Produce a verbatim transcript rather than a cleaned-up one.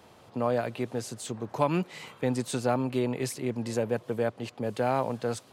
neue Ergebnisse zu bekommen. Wenn sie zusammengehen, ist eben dieser Wettbewerb nicht mehr da und das